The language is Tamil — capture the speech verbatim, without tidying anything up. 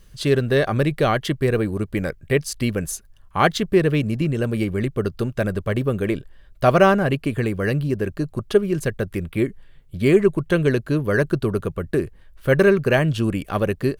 சேர்ந்த அமெரிக்க ஆட்சிப்பேரவை உறுப்பினர் டெட் ஸ்டீவன்ஸ், ஆட்சிப்பேரவை நிதி நிலைமையை வெளிப்படுத்தும் தனது படிவங்களில் தவறான அறிக்கைகளை வழங்கியதற்கு குற்றவியல் சட்டத்தின் கீழ் ஏழு குற்றங்களுக்கு வழக்கு தொடுக்கப்பட்டு, ஃபெடரல் கிராண்ட் ஜூரி அவருக்கு